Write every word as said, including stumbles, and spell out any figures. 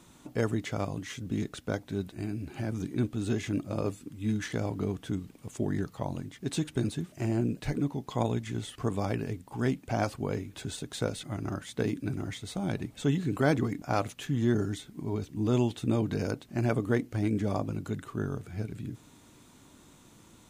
Every child should be expected and have the imposition of you shall go to a four-year college. It's expensive, and technical colleges provide a great pathway to success in our state and in our society. So you can graduate out of two years with little to no debt and have a great paying job and a good career ahead of you.